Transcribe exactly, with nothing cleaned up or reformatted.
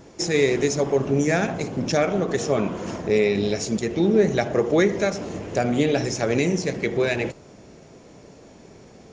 de esa oportunidad, escuchar lo que son eh, las inquietudes, las propuestas, también las desavenencias que puedan existir.